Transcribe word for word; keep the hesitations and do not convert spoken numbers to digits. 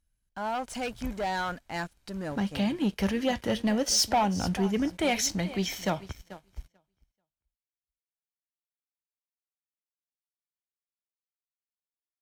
I'll take you down after milking. Mae gen i gyfrifiadur newydd sbon, ond dwi ddim yn deall sut mae'n gweithio.